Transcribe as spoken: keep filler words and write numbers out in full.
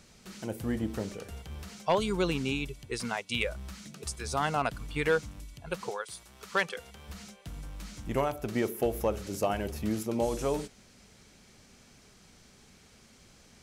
and a three D printer. All you really need is an idea, its design on a computer, and of course, the printer. You don't have to be a full-fledged designer to use the Mojo.